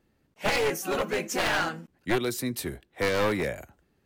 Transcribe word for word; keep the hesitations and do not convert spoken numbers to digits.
Hey, it's Little Big Town. You're listening to Hell Yeah.